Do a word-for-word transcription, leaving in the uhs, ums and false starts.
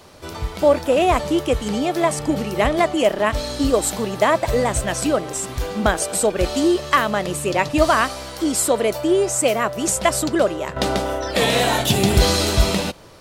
Porque he aquí que tinieblas cubrirán la tierra y oscuridad las naciones, mas sobre ti amanecerá Jehová, y sobre ti será vista su gloria. He aquí